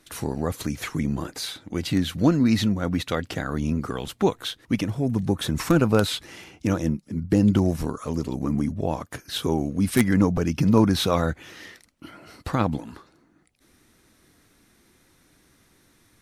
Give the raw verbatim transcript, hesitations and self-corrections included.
for roughly three months, which is one reason why we start carrying girls' books. We can hold the books in front of us, you know, and bend over a little when we walk, so we figure nobody can notice our problem.